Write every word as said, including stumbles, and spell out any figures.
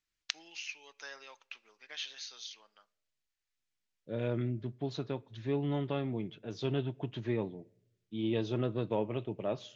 Pulso até ali ao cotovelo. O que é que achas dessa zona? Ahm, do pulso até o cotovelo não dói muito. A zona do cotovelo e a zona da dobra do braço